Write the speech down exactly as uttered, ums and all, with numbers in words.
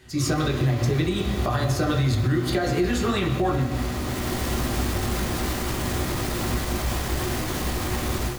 See some of the connectivity behind some of these groups, guys. It is really important